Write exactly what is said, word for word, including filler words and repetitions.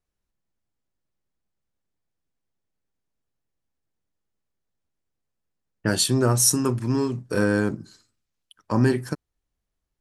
Ya şimdi aslında bunu e, Amerika